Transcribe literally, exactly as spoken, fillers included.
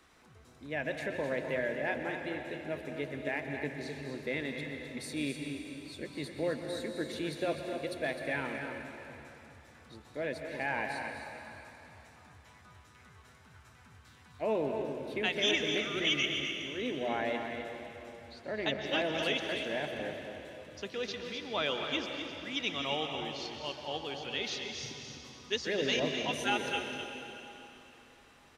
Yeah, that triple right there, that might be good enough to get him back in a good positional advantage. You see, Sirki's board super cheesed up, he gets back down. Got his pass. Oh, Q K with the mid three wide. Starting to pile on some pressure after. Circulation, meanwhile, he's, he's reading on all those on all those donations. This really is a pop out.